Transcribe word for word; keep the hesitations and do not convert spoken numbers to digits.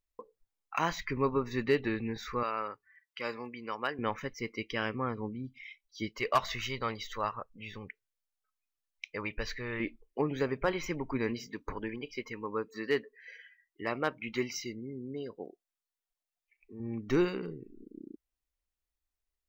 à ce que Mob of the Dead ne soit qu'un zombie normal, mais en fait c'était carrément un zombie qui était hors sujet dans l'histoire du zombie. Et oui, parce que on nous avait pas laissé beaucoup d'indices de, pour deviner que c'était Mob of the Dead. La map du D L C numéro deux